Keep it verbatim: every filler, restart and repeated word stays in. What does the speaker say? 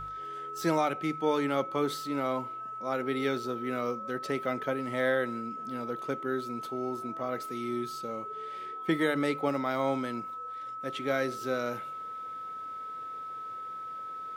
seen a lot of people, you know, post, you know, a lot of videos of, you know, their take on cutting hair and, you know, their clippers and tools and products they use. So figured I'd make one of my own and let you guys uh,